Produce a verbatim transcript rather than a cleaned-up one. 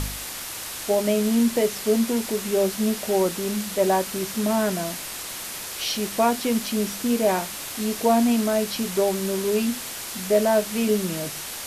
Pomenim pe Sfântul Cuvios Nicodim de la Tismana și facem cinstirea icoanei Maicii Domnului de la Vilnius.